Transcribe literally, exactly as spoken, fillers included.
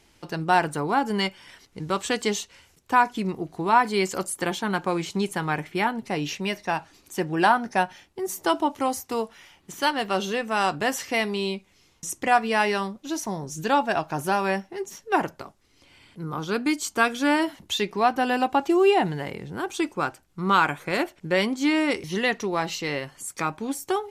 Potem bardzo ładny, bo przecież w takim układzie jest odstraszana połyśnica marchwianka i śmietka cebulanka, więc to po prostu same warzywa bez chemii sprawiają, że są zdrowe, okazałe, więc warto. Może być także przykład alelopatii ujemnej. Na przykład marchew będzie źle czuła się z kapustą